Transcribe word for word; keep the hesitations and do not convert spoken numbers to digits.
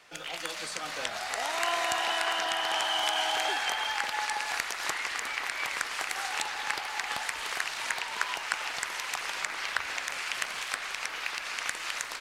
En direct sur Inter.